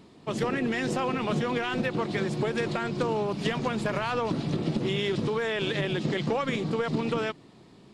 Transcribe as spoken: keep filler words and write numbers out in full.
Emoción inmensa, una emoción grande porque después de tanto tiempo encerrado y tuve el, el, el COVID, estuve a punto de